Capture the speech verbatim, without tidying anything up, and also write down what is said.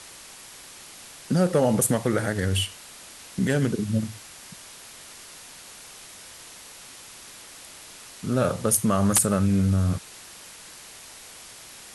لا طبعا بسمع كل حاجة يا باشا. جامد والله. لا بسمع مثلا